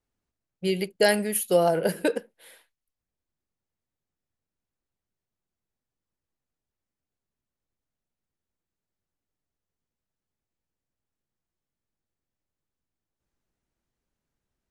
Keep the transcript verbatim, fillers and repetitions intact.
Birlikten güç doğar.